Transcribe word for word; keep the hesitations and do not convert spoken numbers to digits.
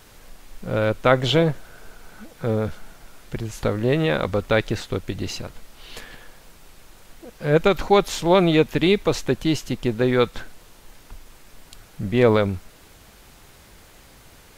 также представление об атаке сто пятьдесят. Этот ход слон е три по статистике дает белым